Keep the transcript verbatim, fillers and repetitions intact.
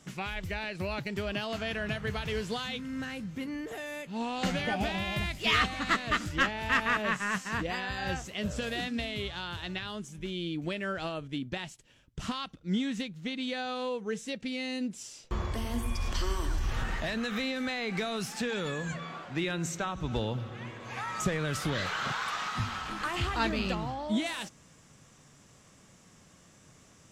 Five guys walk into an elevator and everybody was like, I've been hurt. Oh, they're back. Yes, yes, yes. And so then they uh, announced the winner of the Best Pop Music Video recipient. Best Pop. And the V M A goes to the unstoppable Taylor Swift. I had I your mean, dolls. Yes.